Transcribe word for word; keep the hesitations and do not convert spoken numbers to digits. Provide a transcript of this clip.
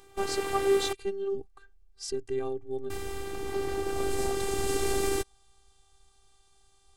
I suppose you can look, said the old woman.